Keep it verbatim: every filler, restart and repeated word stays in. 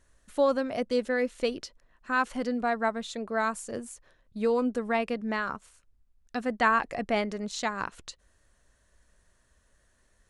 Before them, at their very feet, half hidden by rubbish and grasses, yawned the ragged mouth of a dark, abandoned shaft.